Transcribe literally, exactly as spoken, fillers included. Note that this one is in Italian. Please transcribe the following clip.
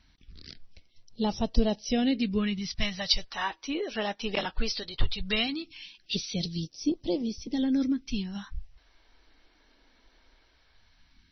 La fatturazione di buoni di spesa accettati relativi all'acquisto di tutti i beni e servizi previsti dalla normativa.